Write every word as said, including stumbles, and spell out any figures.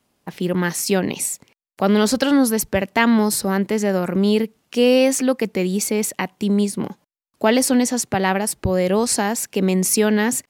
afirmaciones. Cuando nosotros nos despertamos o antes de dormir, ¿qué es lo que te dices a ti mismo? ¿Cuáles son esas palabras poderosas que mencionas